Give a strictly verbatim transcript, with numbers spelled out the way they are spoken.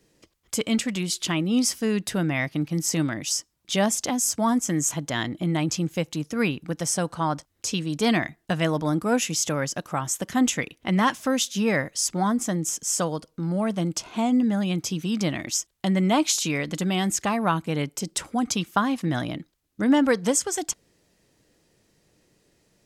to introduce Chinese food to American consumers, just as Swanson's had done in nineteen fifty-three with the so-called T V dinner, available in grocery stores across the country. And that first year, Swanson's sold more than ten million T V dinners. And the next year, the demand skyrocketed to twenty-five million. Remember, this was a t-